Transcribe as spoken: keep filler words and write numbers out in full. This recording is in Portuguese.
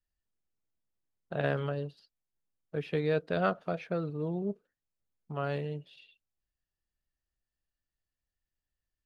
É, mas eu cheguei até a faixa azul, mas